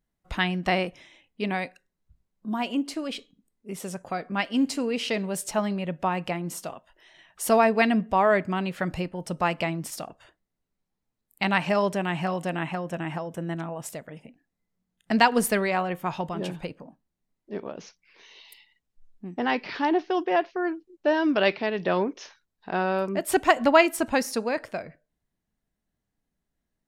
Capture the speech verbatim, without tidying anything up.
pain. They, you know, my intuition, this is a quote, my intuition was telling me to buy GameStop. So I went and borrowed money from people to buy GameStop. And I held and I held and I held and I held and then I lost everything. And that was the reality for a whole bunch yeah, of people. It was. Hmm. And I kind of feel bad for them, but I kind of don't. Um, it's suppo- the way it's supposed to work, though.